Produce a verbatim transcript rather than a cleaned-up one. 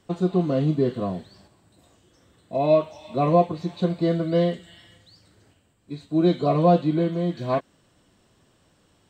से तो मैं ही देख रहा हूँ। और गढ़वा प्रशिक्षण केंद्र ने इस पूरे गढ़वा जिले में झाड़